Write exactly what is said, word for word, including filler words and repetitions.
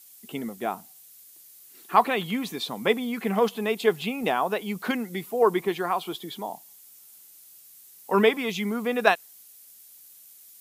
the kingdom of God. How can I use this home? Maybe you can host an H F G now that you couldn't before because your house was too small. Or maybe as you move into that